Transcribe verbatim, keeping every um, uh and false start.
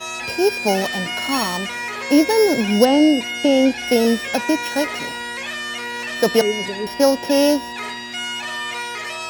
peaceful and calm even when things seem a bit tricky. So feel, feel kids